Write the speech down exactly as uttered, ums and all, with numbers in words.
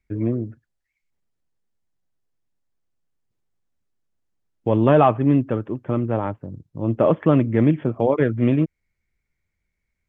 مين؟ والله العظيم انت بتقول كلام زي العسل. وانت اصلا الجميل في الحوار يا زميلي